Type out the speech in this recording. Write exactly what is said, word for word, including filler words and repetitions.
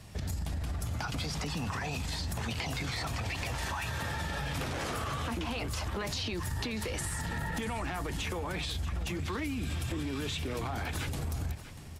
Stop just digging graves. We can do something. We can fight. I can't let you do this. You don't have a choice. You breathe and you risk your life.